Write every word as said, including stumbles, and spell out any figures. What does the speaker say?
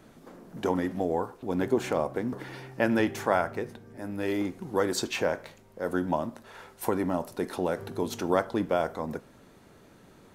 donate more when they go shopping, and they track it, and they write us a check every month for the amount that they collect. It goes directly back on the